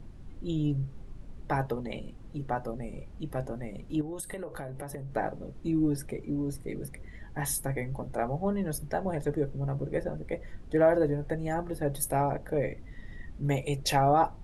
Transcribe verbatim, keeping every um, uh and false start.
y patonee, y patonee, y patonee, y busque local para sentarnos, y busque, y busque, y busque, hasta que encontramos uno y nos sentamos, él se pidió como una hamburguesa, no sé qué. Yo la verdad, yo no tenía hambre, o sea, yo estaba que me echaba